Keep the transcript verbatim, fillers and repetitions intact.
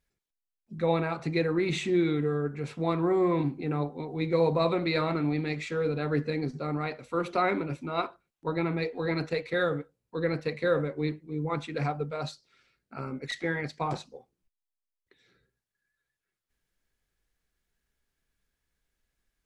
going out to get a reshoot or just one room, you know, we go above and beyond and we make sure that everything is done right the first time. And if not, we're going to make, we're going to take care of it. We're going to take care of it. We, we want you to have the best um, experience possible.